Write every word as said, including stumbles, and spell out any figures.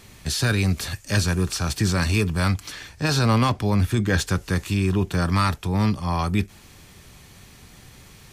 szerint ezerötszáztizenhétben ezen a napon függesztette ki Luther Márton a